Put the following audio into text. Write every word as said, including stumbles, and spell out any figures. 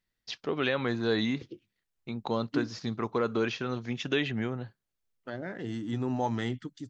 esses problemas aí, enquanto E, existem procuradores tirando vinte e dois mil, né? é, e, e no momento que